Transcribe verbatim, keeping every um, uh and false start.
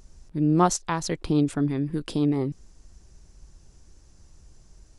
We must ascertain from him who came in.